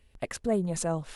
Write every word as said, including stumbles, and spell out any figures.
Explain yourself.